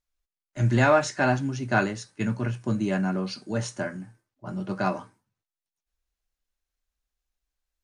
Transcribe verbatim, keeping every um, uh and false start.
Empleaba escalas musicales que no correspondían a los "western" cuando tocaba.